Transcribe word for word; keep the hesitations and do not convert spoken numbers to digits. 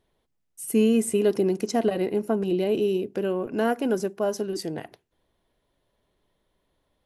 Sí, sí, lo tienen que charlar en, en familia y, pero nada que no se pueda solucionar.